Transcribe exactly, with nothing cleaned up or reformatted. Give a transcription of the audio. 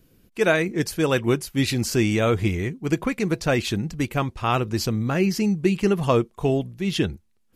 G'day, it's Phil Edwards, Vision C E O here, with a quick invitation to become part of this amazing beacon of hope called Vision.